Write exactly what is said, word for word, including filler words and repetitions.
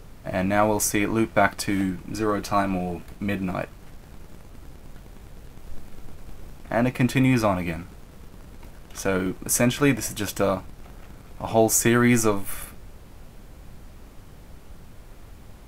And now we'll see it loop back to zero time or midnight. And it continues on again. So essentially this is just a, a whole series of